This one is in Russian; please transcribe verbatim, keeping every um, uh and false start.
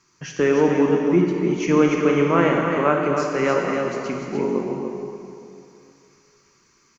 что его будут бить, ничего не понимая, Квакин стоял, опустив голову.